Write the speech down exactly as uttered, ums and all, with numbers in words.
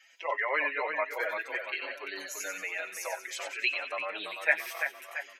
Jag har ju jobbat väldigt mycket inom polisen med saker som redan har inträffat.